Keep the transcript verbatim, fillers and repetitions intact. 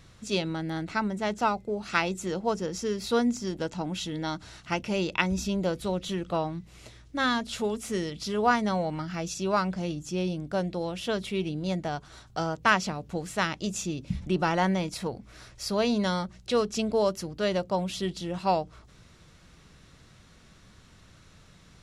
姐们呢，他们在照顾孩子或者是孙子的同时呢，还可以安心的做志工。那除此之外呢，我们还希望可以接引更多社区里面的呃大小菩萨一起礼拜咱的厝。所以呢，就经过组队的公示之后，